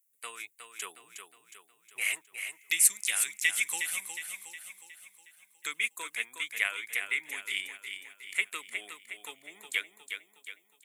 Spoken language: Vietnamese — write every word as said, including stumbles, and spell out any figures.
Tôi, chủ, ngạn, đi xuống chợ chơi với cô không? Tôi biết cô Thịnh đi chợ chẳng để mua gì. Thấy tôi buồn, cô muốn dẫn,